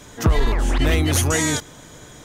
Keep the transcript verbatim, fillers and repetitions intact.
Name is ringing.